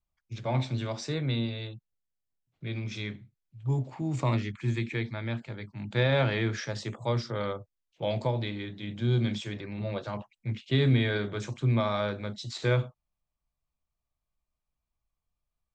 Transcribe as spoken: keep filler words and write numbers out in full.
J'ai des parents qui sont divorcés, mais, mais donc j'ai beaucoup, enfin, j'ai plus vécu avec ma mère qu'avec mon père et je suis assez proche, euh, bon, encore des, des deux, même s'il y a eu des moments, on va dire, un peu plus compliqués, mais euh, bah, surtout de ma, de ma petite sœur.